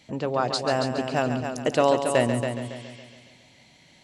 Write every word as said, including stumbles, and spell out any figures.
and to watch them become adults and